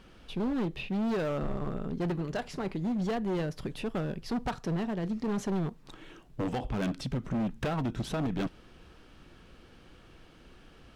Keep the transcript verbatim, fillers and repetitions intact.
Et puis, il euh, y a des volontaires qui sont accueillis via des euh, structures euh, qui sont partenaires à la Ligue de l'enseignement. On va en reparler un petit peu plus tard de tout ça, mais bien